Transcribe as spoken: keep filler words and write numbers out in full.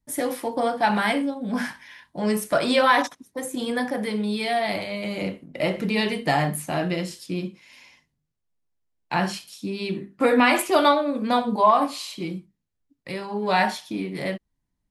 Se eu for colocar mais um, um esporte. E eu acho que, tipo assim, ir na academia é, é prioridade, sabe? Acho que, acho que, por mais que eu não, não goste, eu acho que é